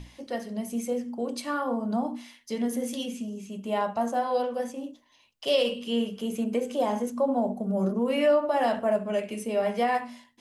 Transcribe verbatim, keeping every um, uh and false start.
situaciones si se escucha o no. Yo no sé si, si, si te ha pasado algo así, que, que, que sientes que haces como, como ruido para, para, para que se vaya.